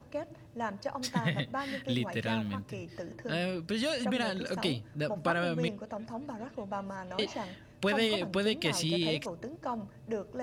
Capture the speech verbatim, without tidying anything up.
làm cho ông ta và bao nhân viên ngoại giao Hoa Kỳ tử thương. Uh, pero yo, Trong mira, ok, da, một para mí. Của Tổng thống Barack Obama nói rằng puede, puede que sí. Vụ tấn công được